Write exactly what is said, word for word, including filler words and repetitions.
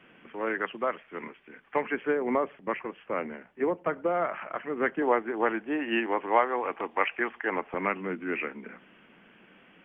своей государственности, в том числе у нас в Башкортостане. И вот тогда Ахмед Заки Валиди и возглавил это башкирское национальное движение.